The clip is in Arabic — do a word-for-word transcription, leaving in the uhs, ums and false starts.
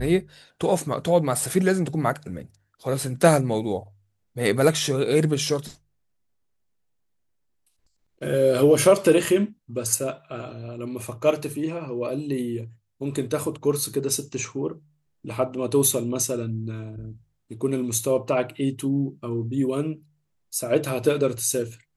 هي تقف مع تقعد مع السفير لازم تكون معاك الماني. خلاص انتهى الموضوع، ما يقبلكش غير بالشرط. آه، هو شرط رخم، بس آه، لما فكرت فيها هو قال لي ممكن تاخد كورس كده ست شهور لحد ما توصل مثلا، آه، يكون المستوى بتاعك إيه تو أو بي ون، ساعتها هتقدر تسافر.